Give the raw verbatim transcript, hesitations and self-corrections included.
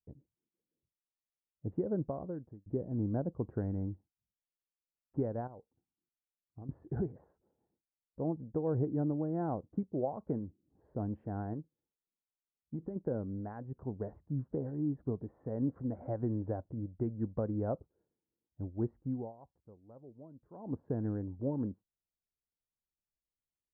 If you haven't bothered to get any medical training, get out. I'm serious. Don't let the door hit you on the way out. Keep walking, sunshine. You think the magical rescue fairies will descend from the heavens after you dig your buddy up and whisk you off to the level one trauma center in Warman